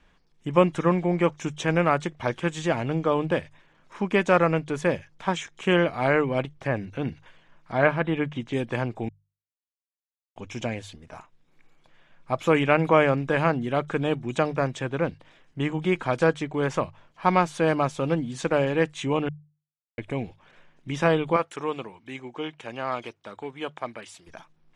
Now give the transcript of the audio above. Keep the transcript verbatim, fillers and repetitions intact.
이번 드론 공격 주체는 아직 밝혀지지 않은 가운데 후계자라는 뜻의 타슈킬 알-와리텐은 알-하리르 기지에 대한 공격이라고 주장했습니다. 앞서 이란과 연대한 이라크 내 무장단체들은 미국이 가자 지구에서 하마스에 맞서는 이스라엘의 지원을 할 경우 미사일과 드론으로 미국을 겨냥하겠다고 위협한 바 있습니다.